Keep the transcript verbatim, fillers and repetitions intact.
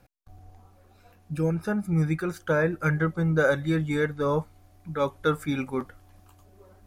Johnson's musical style underpinned the earlier years of Doctor Feelgood.